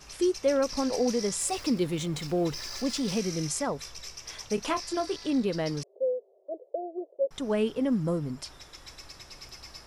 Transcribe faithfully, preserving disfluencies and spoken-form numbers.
Feet thereupon ordered a second division to board, which he headed himself. The captain of the Indiaman was killed, and all was swept away in a moment.